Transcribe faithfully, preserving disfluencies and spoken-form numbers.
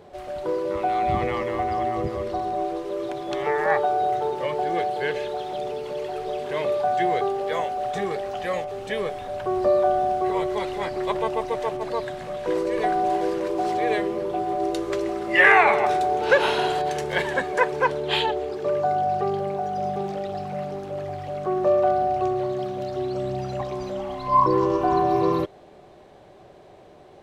No, no, no, no, no, no, no, no, no. Ah, don't do it, fish. Don't do it. Don't do it. Don't do it. Come on, come on, come on. Up, up, up, up, up, up, up. Stay there. Stay there. Yeah!